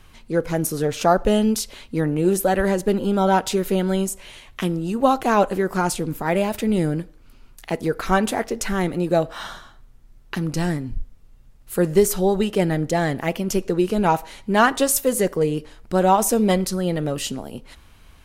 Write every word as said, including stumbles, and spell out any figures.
Your pencils are sharpened, your newsletter has been emailed out to your families, and you walk out of your classroom Friday afternoon at your contracted time and you go, I'm done. For this whole weekend, I'm done. I can take the weekend off, not just physically, but also mentally and emotionally.